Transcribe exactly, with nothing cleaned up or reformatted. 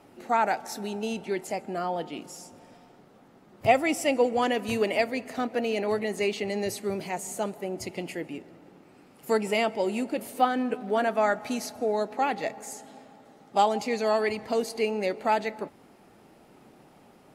products. We need your technologies. Every single one of you and every company and organization in this room has something to contribute. For example, you could fund one of our Peace Corps projects. Volunteers are already posting their project proposals.